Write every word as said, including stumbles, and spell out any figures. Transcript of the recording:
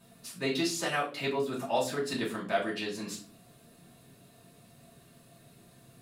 They just set out tables with all sorts of different beverages and